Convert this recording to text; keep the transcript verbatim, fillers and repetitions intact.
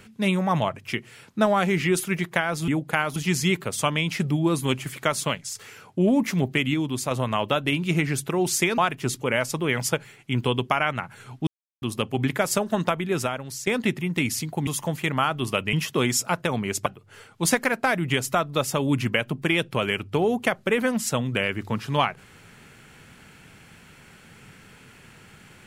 nenhuma morte. Não há registro de casos e casos de Zika, somente duas notificações. O último período sazonal da dengue registrou cem mortes por essa doença em todo o Paraná. Os dados da publicação contabilizaram cento e trinta e cinco mil confirmados da dengue vinte e dois até o mês passado. O secretário de Estado da Saúde, Beto Preto, alertou que a prevenção deve continuar.